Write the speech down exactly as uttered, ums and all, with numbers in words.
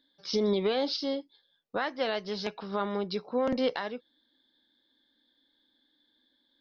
Abakinnyi benshi bagerageje kuva mu gikundi ariko